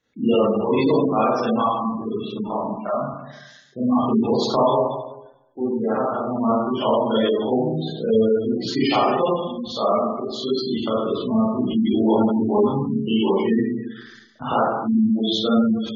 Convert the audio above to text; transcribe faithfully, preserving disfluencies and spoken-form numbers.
Ihr Horizontalseminar haben dann nach dem Moskau und wir haben mal geschaut, wer kommt, äh, ist gescheitert und sagen, kurzfristig hat das mal die E U gewonnen, die hat in Russland